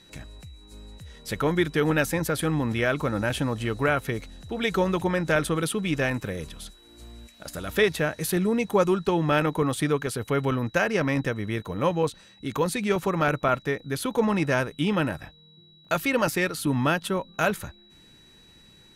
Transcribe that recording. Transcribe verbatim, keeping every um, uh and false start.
Se convirtió en una sensación mundial cuando National Geographic publicó un documental sobre su vida entre ellos. Hasta la fecha, es el único adulto humano conocido que se fue voluntariamente a vivir con lobos y consiguió formar parte de su comunidad y manada. Afirma ser su macho alfa.